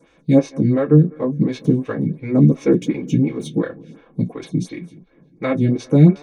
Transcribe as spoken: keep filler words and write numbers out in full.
Yes, the murder of Mister Vrain in number thirteen, Geneva Square, on Christmas Eve. Now do you understand?